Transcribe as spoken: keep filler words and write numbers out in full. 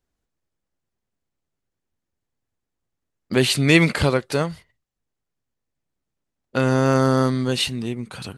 Welchen Nebencharakter? Ähm, welchen Nebencharakter?